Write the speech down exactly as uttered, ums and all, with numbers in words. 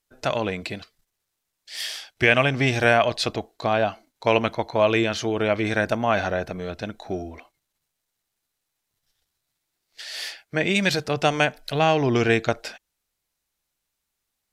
että olinkin. Pian olin vihreää otsatukkaa ja kolme kokoa liian suuria vihreitä maihareita myöten cool. Me ihmiset otamme laululyriikat